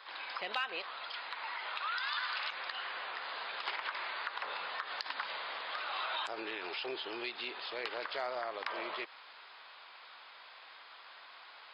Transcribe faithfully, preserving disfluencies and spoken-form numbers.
前八名。他们这种生存危机，所以他加大了对于这。